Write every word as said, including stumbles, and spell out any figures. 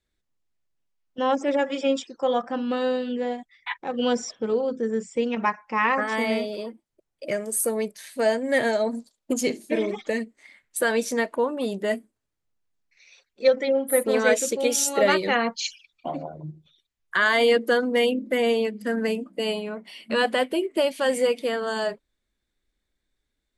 Nossa, eu já vi gente que coloca manga, algumas frutas assim, abacate, né? Ai, eu não sou muito fã, não, de fruta, somente na comida. Eu tenho um Sim, eu preconceito acho que é com estranho. abacate. Ai, eu também tenho, também tenho. Eu até tentei fazer aquela